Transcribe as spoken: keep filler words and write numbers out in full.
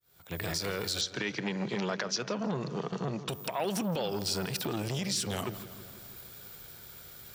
Ja, ze, ze spreken in, in La Gazzetta van een, een totaalvoetbal. Ze zijn echt wel lyrisch. Ja.